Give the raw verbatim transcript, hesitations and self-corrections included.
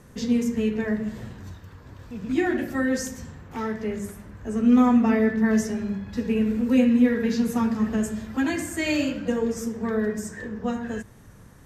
Newspaper. You're the first artist as a non-binary person to be in, win Eurovision Song Contest. When I say those words, what does